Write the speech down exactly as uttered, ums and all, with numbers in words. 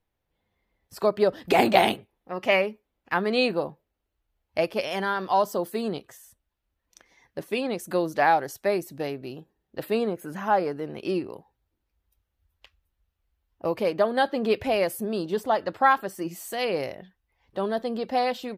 Scorpio, gang, gang. Okay. I'm an eagle. And I'm also Phoenix. The Phoenix goes to outer space, baby. The Phoenix is higher than the eagle. Okay. Don't nothing get past me. Just like the prophecy said. Don't nothing get past you,